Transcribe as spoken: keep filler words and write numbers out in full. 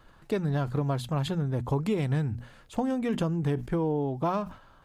겠느냐 그런 말씀을 하셨는데 거기에는 송영길 전 대표가